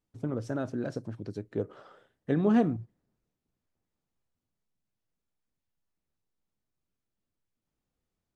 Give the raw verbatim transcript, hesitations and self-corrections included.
الفيلم بس انا في للاسف مش متذكره. المهم.